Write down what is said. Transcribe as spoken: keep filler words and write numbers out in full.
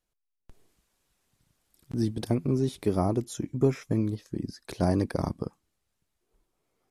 Sie bedanken sich geradezu überschwänglich für diese kleine Gabe.